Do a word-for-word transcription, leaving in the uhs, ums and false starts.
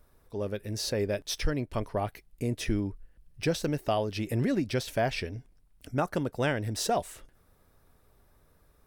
of it and say that it's turning punk rock into just a mythology and really just fashion. Malcolm McLaren himself